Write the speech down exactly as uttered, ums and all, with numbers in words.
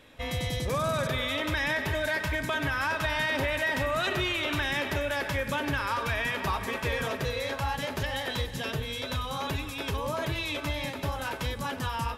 होरी में तुरक बनावे हेरे होरी में तुरक बनावे भाभी तेरो देवर चल चली लोरी होरी में तुरक बनावे।